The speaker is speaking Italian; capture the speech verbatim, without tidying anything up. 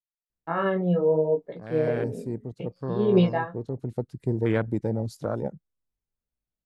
Ani o perché Eh sì, è purtroppo, timida? purtroppo il fatto è che lei abita in Australia.